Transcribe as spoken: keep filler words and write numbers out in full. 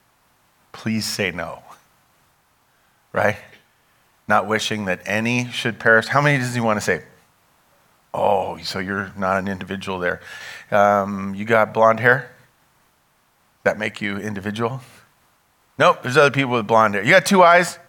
please say no. Right? Not wishing that any should perish. How many does he want to save? Oh, so you're not an individual there. Um, you got blonde hair? That make you individual? Nope, there's other people with blonde hair. You got two eyes?